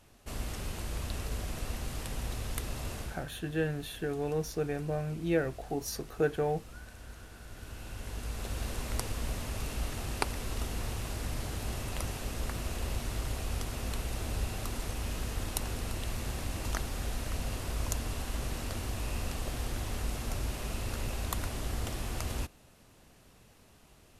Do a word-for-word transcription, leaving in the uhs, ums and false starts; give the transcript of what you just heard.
卡什镇是俄罗斯联邦伊尔库茨克州